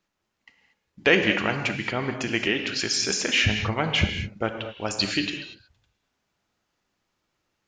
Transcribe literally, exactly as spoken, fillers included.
David ran to become a delegate to the secession convention, but was defeated.